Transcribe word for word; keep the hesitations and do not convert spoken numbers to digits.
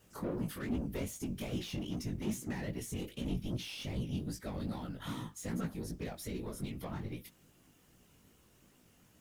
calling for an investigation into this matter to see if anything shady was going on. Sounds like he was a bit upset he wasn't invited. If